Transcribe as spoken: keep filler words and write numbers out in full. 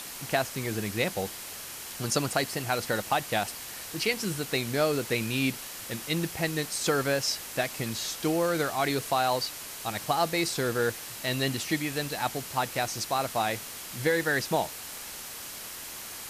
podcasting as an example, when someone types in how to start a podcast, the chances that they know that they need an independent service that can store their audio files on a cloud-based server and then distribute them to Apple Podcasts and Spotify, very, very small.